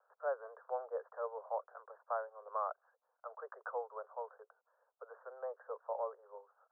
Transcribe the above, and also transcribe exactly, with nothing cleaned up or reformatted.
At present, one gets terrible hot and perspiring on the march, and quickly cold when halted, but the sun makes up for all evils.